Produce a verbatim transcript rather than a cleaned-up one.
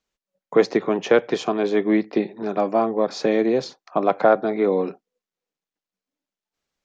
Questi concerti sono eseguiti nella Vanguard Series alla Carnegie Hall.